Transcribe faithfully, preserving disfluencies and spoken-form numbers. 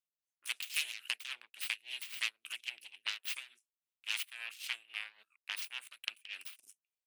В Китае хотел бы присоединиться к другим делегациям, приглашающим новых послов на конференцию.